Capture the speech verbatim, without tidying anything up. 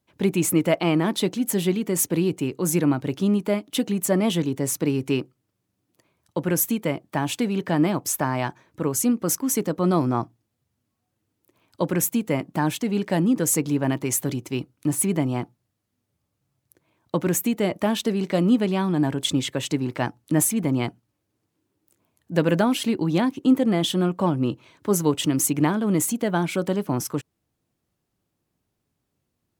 Pritisnite ena, če klica želite sprejeti, oziroma prekinite, če klica ne želite sprejeti. Oprostite, ta številka ne obstaja. Prosim, poskusite ponovno. Oprostite, ta številka ni dosegljiva na tej storitvi. Nasvidenje. Oprostite, ta številka ni veljavna naročniška številka. Nasvidenje. Dobrodošli v Jak International Call Me. Po zvočnem signalu vnesite vašo telefonsko številko.